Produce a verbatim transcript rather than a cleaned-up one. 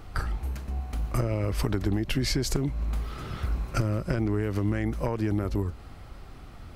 uh, for the Dimitri system, uh, and we have a main audio network.